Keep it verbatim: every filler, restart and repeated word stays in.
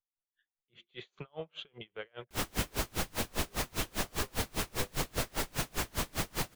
i ścisnąwszy mi w ręce